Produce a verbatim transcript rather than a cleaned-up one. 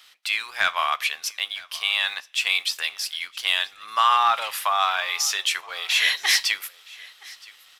do have options, and you can change things. You can modify situations to